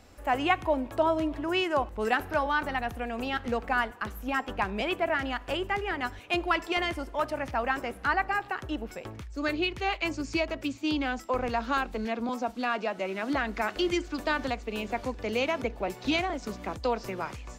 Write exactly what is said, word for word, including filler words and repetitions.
Estadía con todo incluido. Podrás probar de la gastronomía local, asiática, mediterránea e italiana en cualquiera de sus ocho restaurantes a la carta y buffet. Sumergirte en sus siete piscinas o relajarte en una hermosa playa de arena blanca y disfrutar de la experiencia coctelera de cualquiera de sus catorce bares.